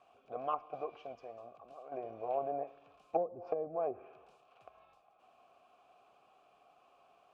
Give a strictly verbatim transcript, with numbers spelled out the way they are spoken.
The mass production thing, I'm, I'm not really involved in it. But the same way,